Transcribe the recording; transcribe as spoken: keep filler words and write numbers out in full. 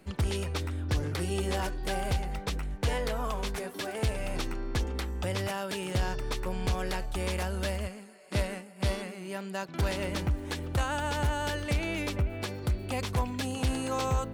ti. Olvídate de lo que fue. Ve la vida como la quieras ver. Y anda, cuéntale que conmigo